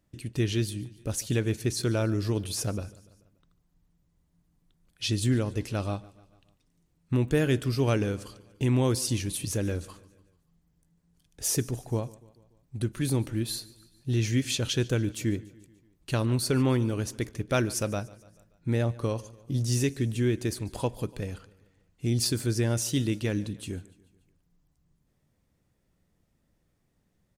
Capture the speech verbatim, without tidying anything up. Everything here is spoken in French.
persécuter Jésus parce qu'il avait fait cela le jour du sabbat. Jésus leur déclara : « Mon Père est toujours à l'œuvre, et moi aussi je suis à l'œuvre. » C'est pourquoi, de plus en plus, les Juifs cherchaient à le tuer, car non seulement il ne respectait pas le sabbat, mais encore, il disait que Dieu était son propre Père, et il se faisait ainsi l'égal de Dieu.